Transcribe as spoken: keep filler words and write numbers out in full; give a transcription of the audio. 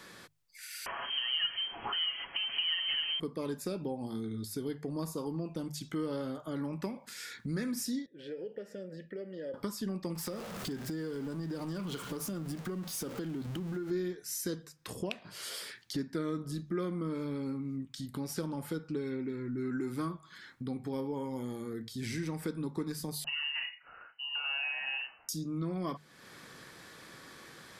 On peut parler de ça, bon, euh, c'est vrai que pour moi ça remonte un petit peu à, à longtemps, même si j'ai repassé un diplôme il y a pas si longtemps que ça, qui était euh, l'année dernière, j'ai repassé un diplôme qui s'appelle le W sept trois, qui est un diplôme euh, qui concerne en fait le, le, le, le vin, donc pour avoir, euh, qui juge en fait nos connaissances. Sinon,